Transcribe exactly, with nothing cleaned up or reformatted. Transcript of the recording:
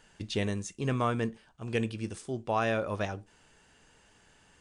Jennings. In a moment, I'm going to give you the full bio of our